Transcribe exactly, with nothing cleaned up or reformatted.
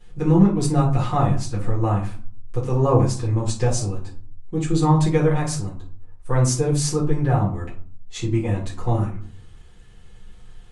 The moment was not the highest of her life, but the lowest and most desolate, which was altogether excellent, for instead of slipping downward, she began to climb.